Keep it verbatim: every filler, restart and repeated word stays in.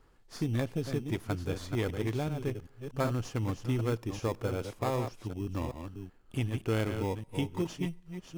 συνέθεσε τη φαντασία Μπριλάντε πάνω σε μοτίβα της όπερας Φάουστ του Γκουνό. Είναι το έργο είκοσι